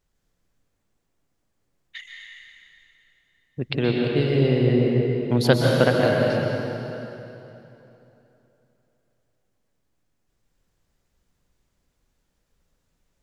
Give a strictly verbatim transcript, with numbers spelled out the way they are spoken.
Yo creo que un salto en paracaídas.